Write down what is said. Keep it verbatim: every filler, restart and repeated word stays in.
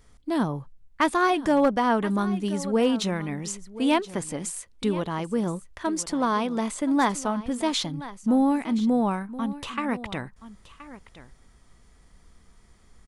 No. As I go about among these wage earners, the emphasis, do what I will, comes to lie less and less on possession, more and more on character.